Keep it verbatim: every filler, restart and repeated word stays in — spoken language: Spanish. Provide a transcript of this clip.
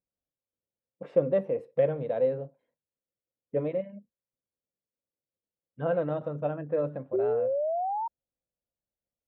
Pues un desespero mirar eso. Yo miré, no, no, no, son solamente dos temporadas.